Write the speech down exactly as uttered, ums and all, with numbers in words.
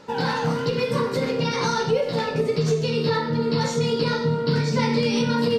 Give me time to get all you done, cause if you should get up and wash me up, much like you in my